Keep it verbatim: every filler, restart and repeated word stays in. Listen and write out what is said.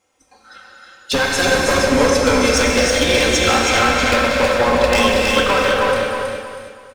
Jackson composed most of the music as he and Scott Sound together performed and recorded.